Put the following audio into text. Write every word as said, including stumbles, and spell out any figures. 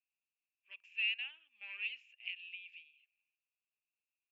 Roxana, Morris, and Levy.